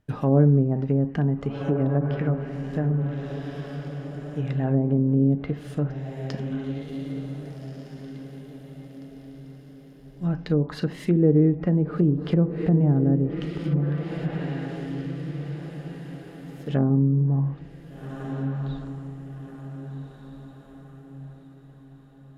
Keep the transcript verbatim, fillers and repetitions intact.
Du har medvetandet i hela kroppen, hela vägen ner till fötterna. Och att du också fyller ut energikroppen i alla riktningar. Framåt.